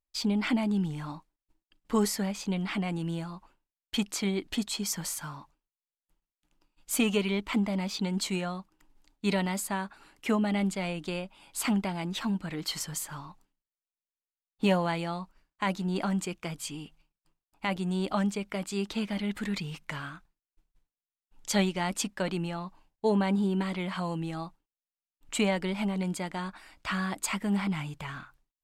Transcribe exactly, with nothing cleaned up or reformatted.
살리시는 하나님이여, 보수하시는 하나님이여, 빛을 비추소서. 세계를 판단하시는 주여, 일어나사 교만한 자에게 상당한 형벌을 주소서. 여호와여, 악인이 언제까지, 악인이 언제까지 개가를 부르리이까? 저희가 짓거리며 오만히 말을 하오며 죄악을 행하는 자가 다 자긍하나이다.